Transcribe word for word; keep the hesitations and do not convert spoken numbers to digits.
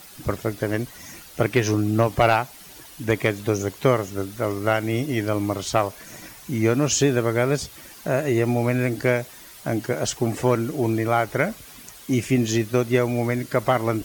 perfectament, perquè és un no parar d'aquests dos actors, del Dani i del Marçal. I jo no sé, de vegades hi ha moments en què, en què es confon un i l'altre, i fins i tot hi ha un moment que parlen